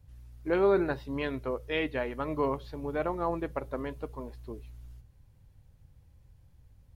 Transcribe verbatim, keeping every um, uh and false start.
Luego del nacimiento, ella y Van Gogh se mudaron a un departamento con estudio.